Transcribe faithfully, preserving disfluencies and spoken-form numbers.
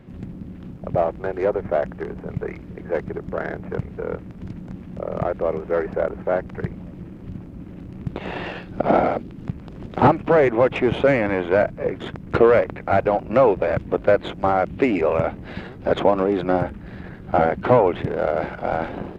about many other factors in the executive branch, and uh, uh, I thought it was very satisfactory. Uh, I'm afraid what you're saying is that it's correct. I don't know that, but that's my feel. Uh, that's one reason I, I called you. Uh, uh,